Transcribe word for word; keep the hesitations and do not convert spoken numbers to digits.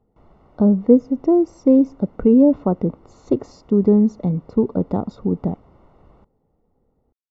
A visitor says a prayer for the six students and two adults who died.